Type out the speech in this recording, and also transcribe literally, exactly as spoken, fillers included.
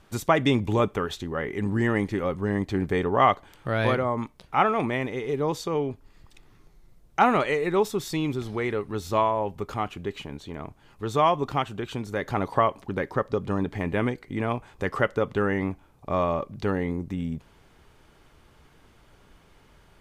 despite being bloodthirsty, right, and rearing to uh, rearing to invade Iraq. Right. But um, I don't know, man. It, it also, I don't know. It, it also seems as a way to resolve the contradictions, you know, resolve the contradictions that kind of crop that crept up during the pandemic, you know, that crept up during uh during the